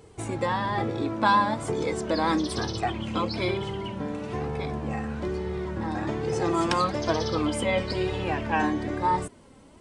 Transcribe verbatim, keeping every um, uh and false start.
Felicidad y paz y esperanza. Ok. Okay. Yeah. Uh, es un honor para conocerte acá en tu casa.